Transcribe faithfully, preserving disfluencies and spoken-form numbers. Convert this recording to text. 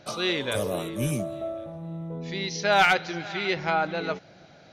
أصيلة في ساعة فيها للف